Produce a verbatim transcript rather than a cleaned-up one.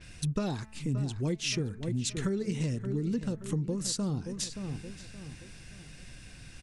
His back and his white shirt and his curly head were lit up from both sides.